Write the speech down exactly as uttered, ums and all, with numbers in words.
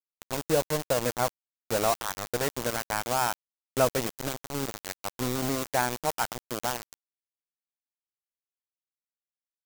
ท่องเที่ยวเพิ่มเติมไหมครับเดี๋ยวเราอ่านเราจะได้จินตนาการว่าเราไปอยู่ที่นั่นที่นี่นะครับมีมีการชอบอ่านหนังสือบ้าง